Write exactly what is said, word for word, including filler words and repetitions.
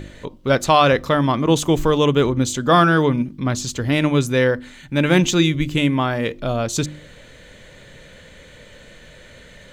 that taught at Claremont Middle School for a little bit with Mister Garner when my sister Hannah was there. And then eventually you became my uh, sister.